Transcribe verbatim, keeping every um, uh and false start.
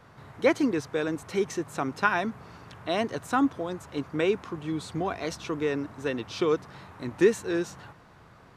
Getting this balance takes it some time, and at some points it may produce more estrogen than it should, and this is